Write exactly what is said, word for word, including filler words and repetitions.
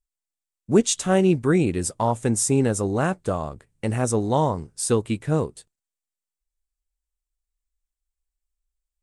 Which tiny breed is often seen as a lapdog and has a long, silky coat?